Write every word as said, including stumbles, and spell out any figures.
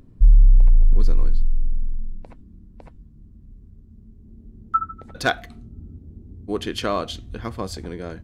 What was that noise? Attack. Watch it charge. How fast is it going to go?